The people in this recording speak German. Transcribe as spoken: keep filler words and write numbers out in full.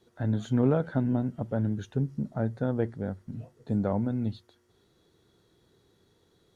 Einen Schnuller kann man ab einem bestimmten Alter wegwerfen, den Daumen nicht.